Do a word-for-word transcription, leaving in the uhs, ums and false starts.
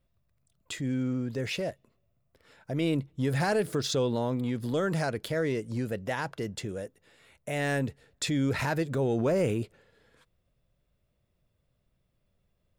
to their shit. I mean, you've had it for so long, you've learned how to carry it, you've adapted to it, and to have it go away